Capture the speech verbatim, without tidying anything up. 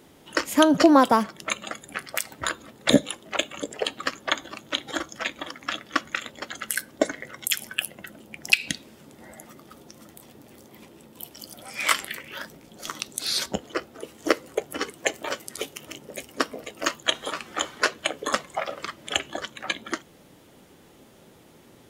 상콤하다.